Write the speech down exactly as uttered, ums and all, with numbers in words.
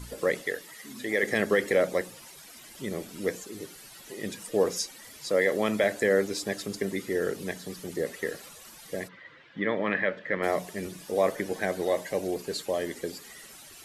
right here. So you got to kind of break it up, like, you know, with, with into fourths. So I got one back there. This next one's going to be here. The next one's going to be up here. Okay. You don't want to have to come out, and a lot of people have a lot of trouble with this fly because